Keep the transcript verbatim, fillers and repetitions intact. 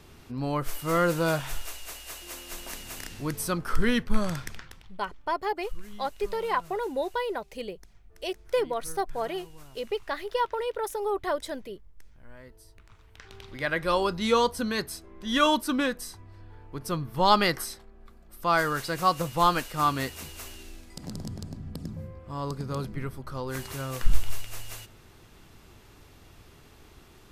More further with some creeper. बापा भाबे अतीतरे आपण मो पाई नथिले एते वर्ष परे एबे काहे कि आपण ए प्रसंग उठाउछंती. Alright. We gotta go with the ultimate. The ultimate with some vomit fireworks. I call it the vomit comet. Oh, look at those beautiful colors go.